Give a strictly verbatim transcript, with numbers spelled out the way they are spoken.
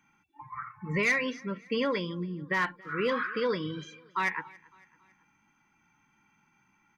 There is no feeling that real feelings are at